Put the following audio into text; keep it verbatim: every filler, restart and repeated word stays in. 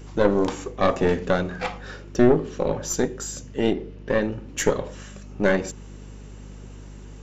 The roof. Okay, done. two, four, six, eight, ten, twelve. Nice.